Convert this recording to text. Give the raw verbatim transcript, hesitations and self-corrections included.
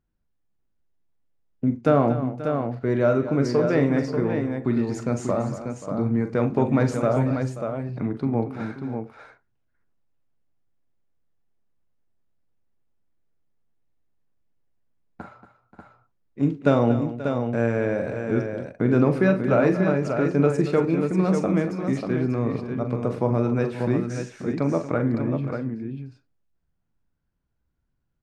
Então, o feriado começou bem, né? Que eu pude descansar, dormir até um pouco mais tarde. É muito bom. Então, é, eu, eu ainda não fui atrás, mas pretendo assistir algum filme lançamento que esteja no- na plataforma da Netflix ou então da Prime Video.